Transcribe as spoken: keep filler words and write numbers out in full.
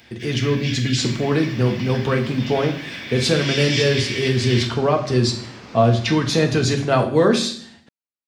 Israel needs to be supported. No, no breaking point. That Senator Menendez is as corrupt as, uh, as George Santos, if not worse.